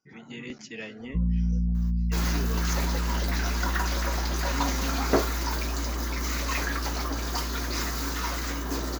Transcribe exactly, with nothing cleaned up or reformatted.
bigerekeranye yabyubatse